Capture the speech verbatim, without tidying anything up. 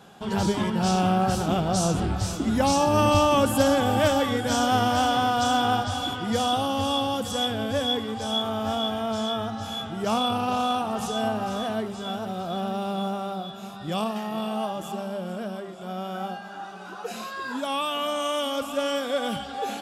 یا زینب یا زینب یا زینب یا زینب یا زینب